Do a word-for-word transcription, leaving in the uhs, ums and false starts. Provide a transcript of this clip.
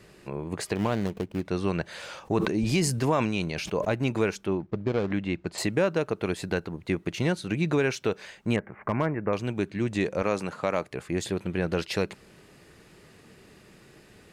в экстремальные какие-то зоны. Вот есть два мнения, что одни говорят, что подбираю людей под себя, да, которые всегда тебе подчиняются, другие говорят, что нет, в команде должны быть люди разных характеров. Если вот, например, даже человек